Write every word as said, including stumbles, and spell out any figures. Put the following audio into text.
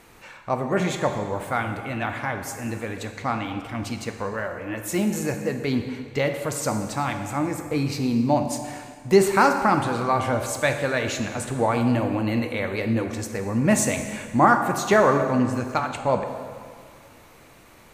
of a British couple were found in their house in the village of Cloney in County Tipperary, and it seems as if they'd been dead for some time, as long as eighteen months. This has prompted a lot of speculation as to why no one in the area noticed they were missing. Mark Fitzgerald owns the Thatch Pub